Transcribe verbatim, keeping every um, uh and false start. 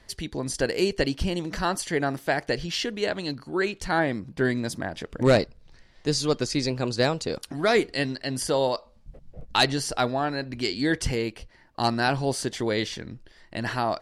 people instead of eight, that he can't even concentrate on the fact that he should be having a great time during this matchup. Right. right. This is what the season comes down to. Right. And and so I just I wanted to get your take on that whole situation and how